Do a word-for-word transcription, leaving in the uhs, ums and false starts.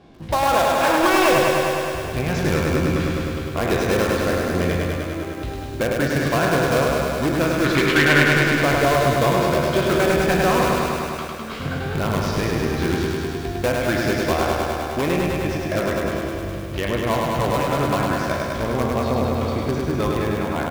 Bada, I win! Hey, that's no good. I guess they don't expect winning. Bet three sixty-five does though. New customers get three hundred sixty-five dollars in bonus bets just for betting ten dollars. Namaste, losers. Bet three sixty-five. Winning is everything. Gamblers call for one hundred minor set. twenty-one plus only. Must be visited located in Ohio.